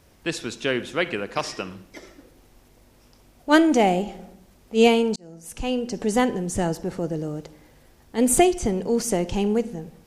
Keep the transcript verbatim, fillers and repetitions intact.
This was Job's regular custom. One day, the angels came to present themselves before the Lord, and Satan also came with them.